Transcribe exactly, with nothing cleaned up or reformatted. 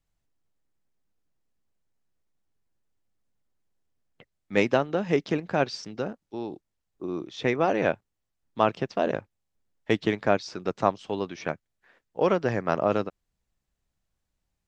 Meydanda heykelin karşısında bu ıı, şey var ya, market var ya, heykelin karşısında tam sola düşen. Orada hemen arada